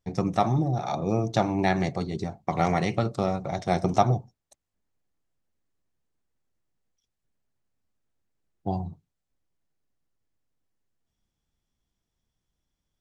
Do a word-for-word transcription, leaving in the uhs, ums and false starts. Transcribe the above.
Ăn cơm tấm ở trong Nam này bao giờ chưa? Hoặc là ngoài đấy có, có, có, có cơm tấm không? Ồ.